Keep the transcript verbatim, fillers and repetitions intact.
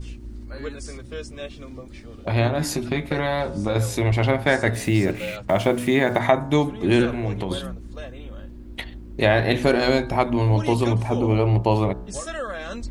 هي نفس الفكرة بس مش عشان فيها تكسير، عشان فيها تحدب غير منتظم. يعني ايه الفرق بين التحدب المنتظم والتحدب الغير منتظم؟